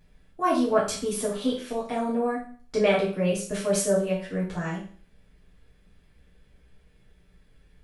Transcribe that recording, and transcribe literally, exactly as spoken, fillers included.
"Why do you want to be so hateful, Eleanor?" demanded Grace before Sylvia could reply.